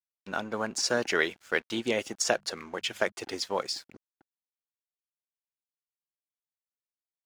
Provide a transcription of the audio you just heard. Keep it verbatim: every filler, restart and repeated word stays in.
and underwent surgery for a deviated septum which affected his voice.